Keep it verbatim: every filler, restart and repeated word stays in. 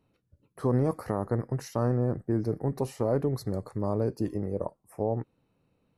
Turnierkragen und -steine bilden Unterscheidungsmerkmale, die in ihrer Form